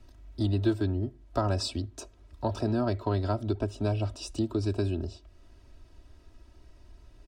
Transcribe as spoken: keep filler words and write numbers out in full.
Il est devenu, par la suite, entraîneur et chorégraphe de patinage artistique aux États-Unis.